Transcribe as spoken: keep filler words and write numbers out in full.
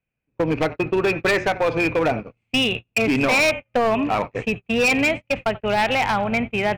Con mi factura impresa puedo seguir cobrando. Sí, excepto si, no. ah, okay. si tienes que facturarle a una entidad